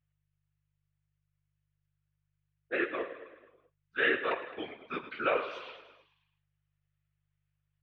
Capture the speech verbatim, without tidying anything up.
Selber, selber Pumpe Plus.